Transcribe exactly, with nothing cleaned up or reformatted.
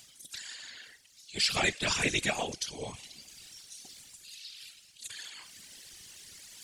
Hier schreibt der heilige Autor: